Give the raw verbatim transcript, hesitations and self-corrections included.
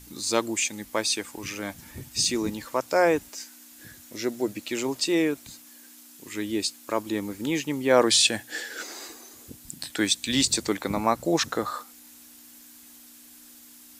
загущенный посев уже силы не хватает, уже бобики желтеют, уже есть проблемы в нижнем ярусе, то есть листья только на макушках.